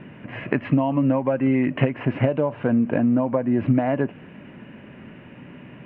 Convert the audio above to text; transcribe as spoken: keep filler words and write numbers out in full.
It's normal, nobody takes his head off and, and nobody is mad at